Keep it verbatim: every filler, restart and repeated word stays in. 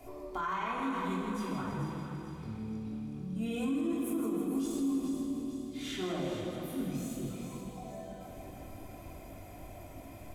白银卷，云自无心，水自咸。